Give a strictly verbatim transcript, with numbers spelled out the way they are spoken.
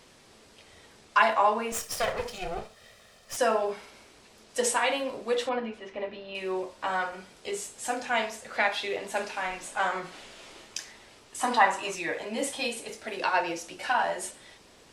I always start with you. So deciding which one of these is going to be you um, is sometimes a crapshoot and sometimes um, sometimes easier. In this case, it's pretty obvious because